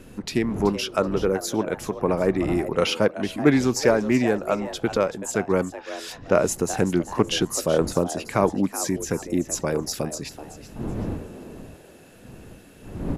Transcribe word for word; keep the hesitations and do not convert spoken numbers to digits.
Themenwunsch an redaktion at footballerei punkt de oder schreibt mich über die sozialen Medien an, Twitter, Instagram. Da ist das Handle Kutsche zweiundzwanzig, K U C Z E zweiundzwanzig.